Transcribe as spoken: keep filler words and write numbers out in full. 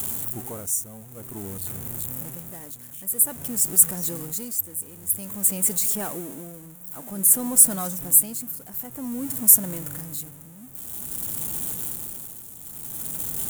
o coração vai para o outro. É verdade. Mas você sabe que os, os cardiologistas, eles têm consciência de que a, o, a condição emocional de um paciente afeta muito o funcionamento cardíaco, né?